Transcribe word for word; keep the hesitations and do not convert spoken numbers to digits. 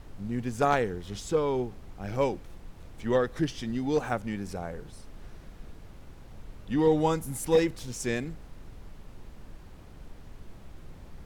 new desires, or so I hope. If you are a Christian, you will have new desires. You were once enslaved to sin,